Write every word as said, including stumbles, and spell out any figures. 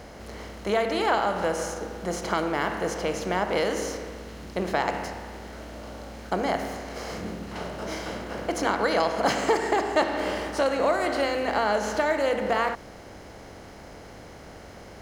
The idea of this, this tongue map, this taste map, is, in fact, a myth. It's not real. So the origin uh, started back